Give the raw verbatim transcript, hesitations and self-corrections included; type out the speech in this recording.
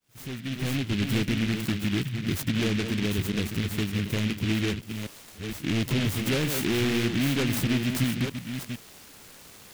Sezgin Kanuni Kulu, C H P milletvekili, eski Diyarbakır Valisi Başkanı Sezgin Kanuni Kulu ile e, konuşacağız. E, iyi de bir süreç için